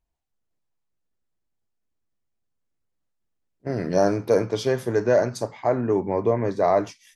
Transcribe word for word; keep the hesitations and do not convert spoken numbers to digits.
مم. يعني انت انت شايف ان ده انسب حل وموضوع ما يزعلش.